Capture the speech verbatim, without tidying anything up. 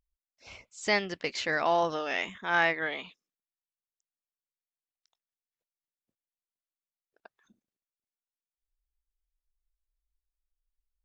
Send a picture all the way. I agree.